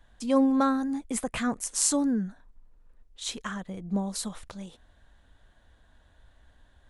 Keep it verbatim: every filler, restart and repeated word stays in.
The young man is the Count's son, she added more softly.